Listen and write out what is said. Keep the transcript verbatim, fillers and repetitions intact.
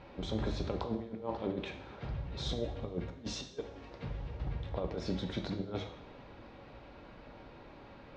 Il me semble que c'est un code meurtre avec son euh, policier. On va passer tout de suite au doublage.